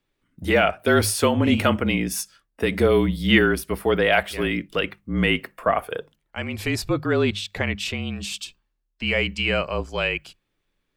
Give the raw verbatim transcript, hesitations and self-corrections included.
Yeah, there are so many companies that go years before they actually yeah. like make profit. I mean, Facebook really ch- kind of changed the idea of like